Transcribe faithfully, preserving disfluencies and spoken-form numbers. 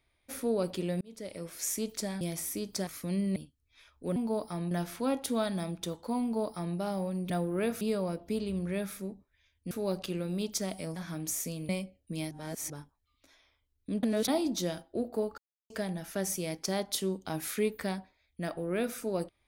urefu wa kilomita elfu sita mia sita nne. Kongo unafuatwa na mto Kongo ambao na urefu hiyo wa pili mrefu wa kilomita elfu hamsini mia saba. Mto Niger uko katika nafasi ya tatu Afrika na urefu wa